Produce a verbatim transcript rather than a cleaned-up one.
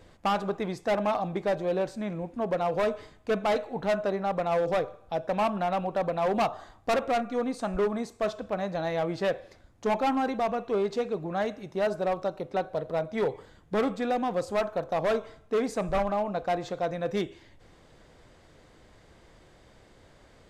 પાંચબત્તી વિસ્તારમાં અંબિકા જ્વેલર્સની લૂંટનો બનાવ હોય કે બાઇક ઉઠાંતરીના બનાવો હોય, આ તમામ નાના મોટા બનાવોમાં પરપ્રાંતિયોની સંડોવણી સ્પષ્ટપણે જણાઈ આવી છે। ચોંકાવનારી બાબત તો એ છે કે ગુનાહિત ઇતિહાસ ધરાવતા કેટલાક પરપ્રાંતિયો ભરૂચ જિલ્લામાં વસવાટ કરતા હોય તેવી સંભાવનાઓ નકારી શકાતી નથી।